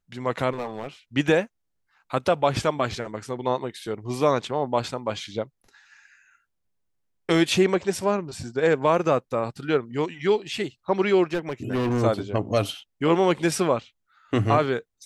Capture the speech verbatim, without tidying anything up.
Bir makarnam var. Bir de hatta baştan başlayalım. Bak sana bunu anlatmak istiyorum. Hızlı anlatacağım ama baştan başlayacağım. Öyle şey makinesi var mı sizde? Evet vardı hatta hatırlıyorum. Yo, yo, şey hamuru yoğuracak makine Yoğurma makinesi sadece. tam var. Yoğurma makinesi var. Hı hı. Abi